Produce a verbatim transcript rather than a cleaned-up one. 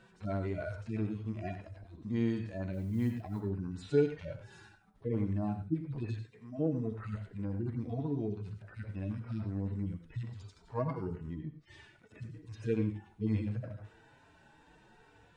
So yeah, they're looking at news and a news algorithm researcher. Going now, people just get more and more traffic, you know, looking all the waters of traffic and advertising revenue, people's subscriber revenue, selling, meaning